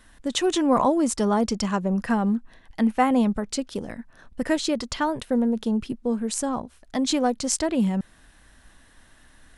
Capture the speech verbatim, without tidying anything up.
The children were always delighted to have him come, and Fanny in particular, because she had a talent for mimicking people herself, and she liked to study him.